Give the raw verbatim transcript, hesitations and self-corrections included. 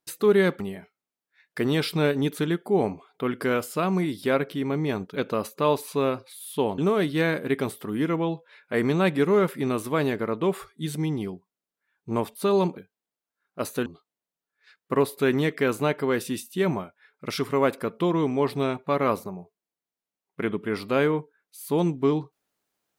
История мне. Конечно, не целиком, только самый яркий момент – это остался сон. Но я реконструировал, а имена героев и названия городов изменил. Но в целом остальное. Просто некая знаковая система, расшифровать которую можно по-разному. Предупреждаю, сон был